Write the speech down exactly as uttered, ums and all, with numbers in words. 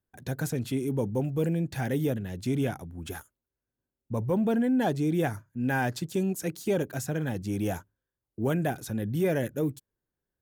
ta kasance babban birnin tarayyar Najeriya Abuja. Babban birnin Najeriya na cikin tsakiyar ƙasar Najeriya, wanda sanadiyyar ɗauke